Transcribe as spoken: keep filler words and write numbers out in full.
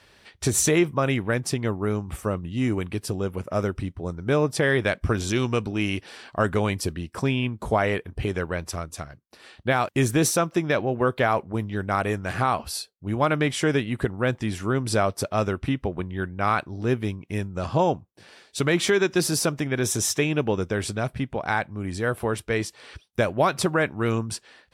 to save money renting a room from you and get to live with other people in the military that presumably are going to be clean, quiet, and pay their rent on time. Now, is this something that will work out when you're not in the house? We want to make sure that you can rent these rooms out to other people when you're not living in the home. So make sure that this is something that is sustainable, that there's enough people at Moody's Air Force Base that want to rent rooms,